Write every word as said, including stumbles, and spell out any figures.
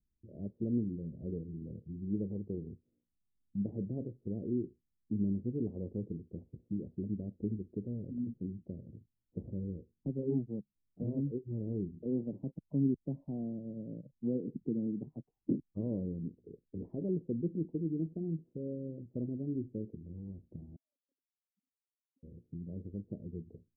الافلام ال- ال- الجديده برضه بحبها، بس بقى ايه، من غير العبطات اللي بتحصل في افلام بقى بتنزل كده مم. تحس ان انت في خيال. حاجة أوفر. اه فاهم. اوفر اوي. أوفر، حتى الكوميدي بتاعها واقف كده ما بيضحكش. اه يعني الحاجه اللي شدتني الكوميدي مثلا في في رمضان اللي فات اللي هو بتاع اسمه ده اشغال شقه جدا.